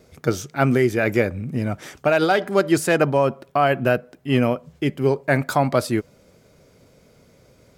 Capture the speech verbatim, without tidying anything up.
because I'm lazy again, you know. But I like what you said about art, that, you know, it will encompass you.